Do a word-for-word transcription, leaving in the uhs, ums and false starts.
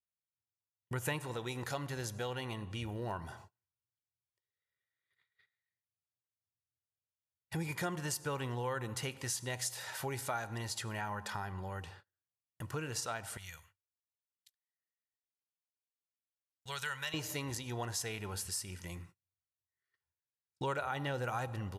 We're thankful that we can come to this building and be warm. And we can come to this building, Lord, and take this next forty-five minutes to an hour time, Lord, and put it aside for you. Lord, there are many things that you want to say to us this evening. Lord, I know that I've been